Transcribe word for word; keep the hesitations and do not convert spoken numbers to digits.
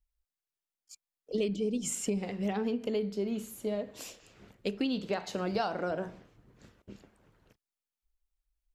Leggerissime, veramente leggerissime. E quindi ti piacciono gli horror?